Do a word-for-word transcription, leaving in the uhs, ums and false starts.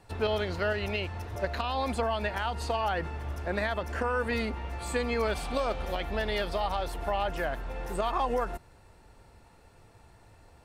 This building is very unique. The columns are on the outside and they have a curvy, sinuous look like many of Zaha's projects. Zaha worked